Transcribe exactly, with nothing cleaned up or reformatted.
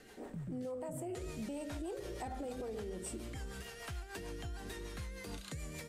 লোটাসের day cream apply করে নিয়েছি।